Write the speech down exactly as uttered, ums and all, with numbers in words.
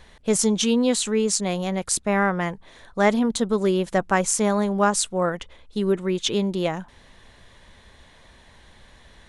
His ingenious reasoning and experiment led him to believe that by sailing westward, he would reach India.